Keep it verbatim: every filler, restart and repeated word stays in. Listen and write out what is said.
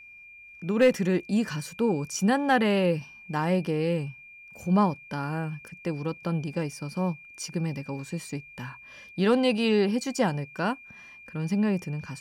노래 들을 이 가수도 지난날에 나에게 고마웠다. 그때 울었던 네가 있어서 지금의 내가 웃을 수 있다. 이런 얘기를 해주지 않을까? 그런 생각이 드는 가수.